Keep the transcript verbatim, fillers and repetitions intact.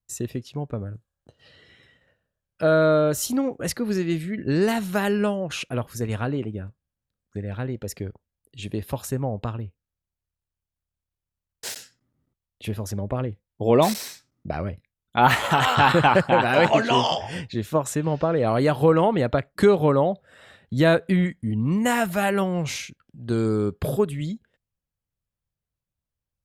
C'est effectivement pas mal. Euh, sinon, est-ce que vous avez vu l'avalanche? Alors, vous allez râler, les gars. Vous allez râler parce que je vais forcément en parler. Je vais forcément en parler. Roland? Bah ouais. Ah bah ouais, Roland je, je vais forcément en parler. Alors, il y a Roland, mais il n'y a pas que Roland. Il y a eu une avalanche de produits